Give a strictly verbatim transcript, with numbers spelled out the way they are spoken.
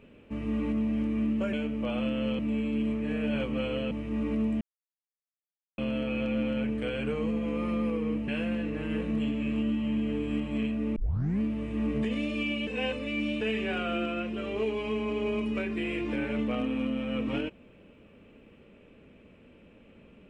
करो जननी दीननी दयालो पतित पावन